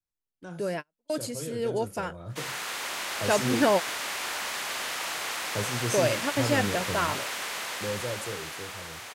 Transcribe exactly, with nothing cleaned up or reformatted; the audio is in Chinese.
那对啊，不过其实我反小朋友还是就是对他们现在比较大了，留在这里，所以他们